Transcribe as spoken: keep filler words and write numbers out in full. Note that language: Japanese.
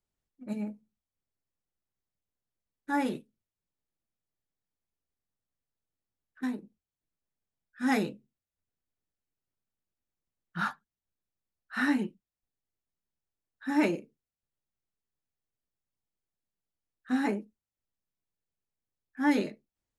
えーはい、はい、はい。あ、はい、はい、はい、はい。